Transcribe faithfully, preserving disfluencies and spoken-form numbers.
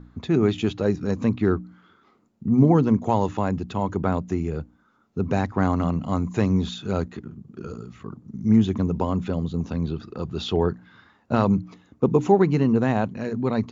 too. It's just I, I think you're more than qualified to talk about the uh, the background on on things uh, uh, for music in the Bond films and things of, of the sort. Um, but before we get into that, uh, what I